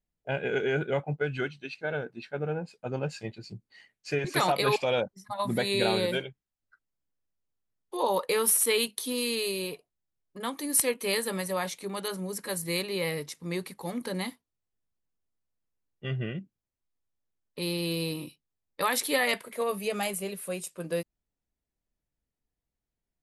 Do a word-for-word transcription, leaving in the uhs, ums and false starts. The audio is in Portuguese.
É, Eu, eu, eu acompanho o Jojo desde que era, desde que eu era adolesc- adolescente, assim. Você você Então, sabe da eu história do background resolvi. dele? Pô, eu sei que. Não tenho certeza, mas eu acho que uma das músicas dele é, tipo, meio que conta, né? Uhum. E eu acho que a época que eu ouvia mais ele foi, tipo, em dois-